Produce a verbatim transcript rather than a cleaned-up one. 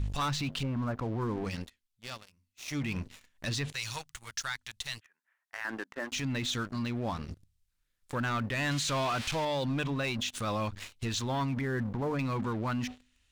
Posse came like a whirlwind, yelling, shooting, as if they hoped to attract attention, and attention they certainly won. For now Dan saw a tall, middle-aged fellow, his long beard blowing over one